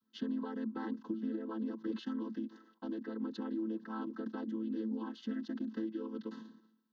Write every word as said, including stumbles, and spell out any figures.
શનિવારે બેંક ખુલ્લી રહેવાની અપેક્ષા નહોતી અને કર્મચારીઓને કામ કરતા જોઈને હું આશ્ચર્યચકિત થઈ ગયો હતો.